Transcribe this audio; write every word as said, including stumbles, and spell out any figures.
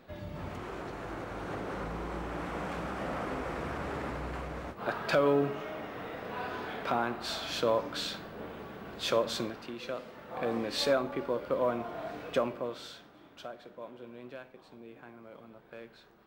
A towel, pants, socks, shorts and the t-shirt. And there's certain people have put on jumpers, tracksuit bottoms and rain jackets and they hang them out on their pegs.